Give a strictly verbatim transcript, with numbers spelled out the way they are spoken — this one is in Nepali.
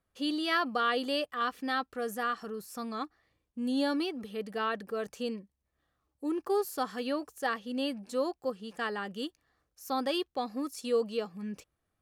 अहिल्या बाईले आफ्ना प्रजाहरूसँग नियमित भेटघाट गर्थिन्, उनको सहयोग चाहिने जो कोहीका लागि सधैँ पहुँचयोग्य हुन्थिन्।